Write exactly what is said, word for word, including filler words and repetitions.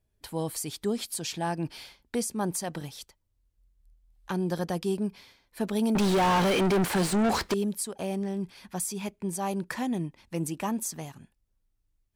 Entwurf sich durchzuschlagen, bis man zerbricht. Andere dagegen verbringen die Jahre in dem Versuch, dem zu ähneln, was sie hätten sein können, wenn sie ganz wären.